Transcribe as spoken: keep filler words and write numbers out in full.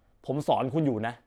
ผมสอนคุณอยู่นะ